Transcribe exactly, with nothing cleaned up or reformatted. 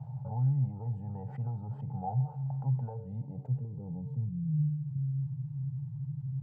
où lui il résumait philosophiquement toute la vie et toutes les inventions du monde.